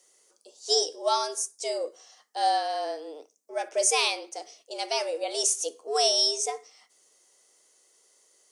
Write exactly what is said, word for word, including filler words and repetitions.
he wants to um, represent in a very realistic ways